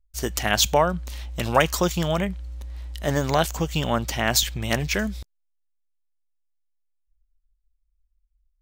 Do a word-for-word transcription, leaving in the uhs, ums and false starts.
to the taskbar and right-clicking on it, and then left-clicking on Task Manager.